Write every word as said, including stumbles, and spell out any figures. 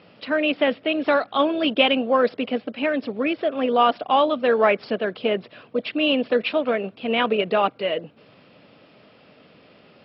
Attorney says things are only getting worse because the parents recently lost all of their rights to their kids, which means their children can now be adopted.